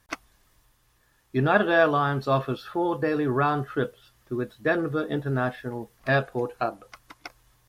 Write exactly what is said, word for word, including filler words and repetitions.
United Airlines offers four daily round trips to its Denver International Airport hub.